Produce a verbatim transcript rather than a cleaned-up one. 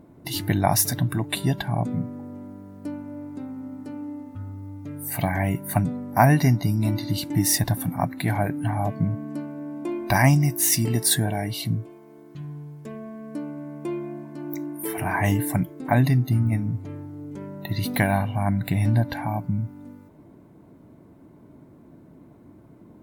dich belastet und blockiert haben. Frei von all den Dingen, die dich bisher davon abgehalten haben, deine Ziele zu erreichen. Frei von all den Dingen, die dich daran gehindert haben,